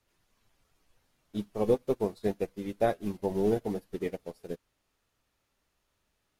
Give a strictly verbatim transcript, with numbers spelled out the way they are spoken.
Il prodotto consente attività in comune come spedire posta elettronica.